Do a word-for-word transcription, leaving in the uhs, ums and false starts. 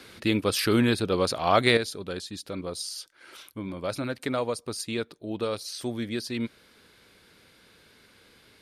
irgendwas Schönes oder was Arges oder es ist dann was, man weiß noch nicht genau, was passiert oder so wie wir es eben